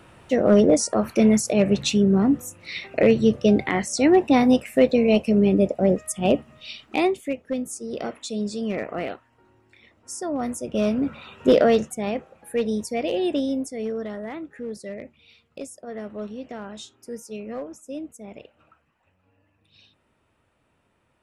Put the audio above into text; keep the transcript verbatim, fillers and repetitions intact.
Your oil is often as every three months, or you can ask your mechanic for the recommended oil type and frequency of changing your oil. So once again, the oil type for the twenty eighteen Toyota Land Cruiser is O W twenty synthetic.